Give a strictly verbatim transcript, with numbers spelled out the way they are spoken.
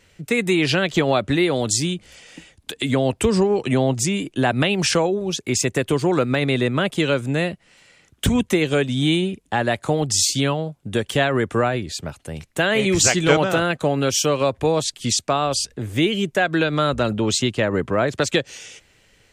Des gens qui ont appelé ont dit, ils ont toujours, ils ont dit la même chose et c'était toujours le même élément qui revenait. Tout est relié à la condition de Carey Price, Martin. Tant et aussi longtemps qu'on ne saura pas ce qui se passe véritablement dans le dossier Carey Price, parce que